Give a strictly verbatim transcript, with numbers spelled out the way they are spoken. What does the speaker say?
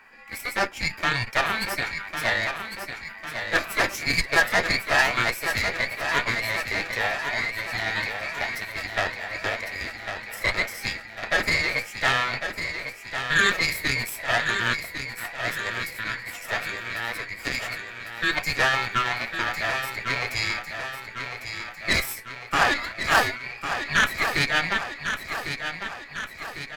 This is actually coming down to it's actually that's actually fine. I said that it's not going to take everything is down. All of these things are good things as well as things that you have to be fifty down during the podcast stability. Yes, I, I, I, not the big, I'm not, not the big, I'm not, not the big,